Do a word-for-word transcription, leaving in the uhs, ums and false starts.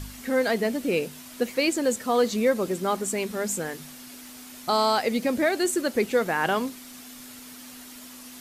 Current identity. The face in his college yearbook is not the same person. Uh, if you compare this to the picture of Adam,